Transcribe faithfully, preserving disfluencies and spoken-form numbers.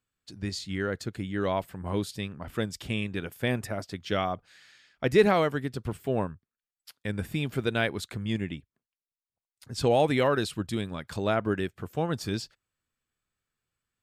this year. I took a year off from hosting. My friends Kane did a fantastic job. I did, however, get to perform, and the theme for the night was community. And so all the artists were doing like collaborative performances.